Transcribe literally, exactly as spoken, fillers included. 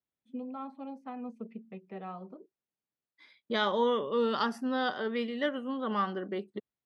Sunumdan sonra sen nasıl feedback'ler aldın? Ya, o, ııı, aslında, ııı, veliler uzun zamandır bekliyor.